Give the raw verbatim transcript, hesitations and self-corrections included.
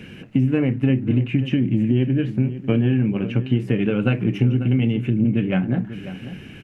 izlemeyip direkt bir iki üçü izleyebilirsin. Öneririm bu arada. Çok iyi seridir. Özellikle üçüncü film en iyi filmidir yani.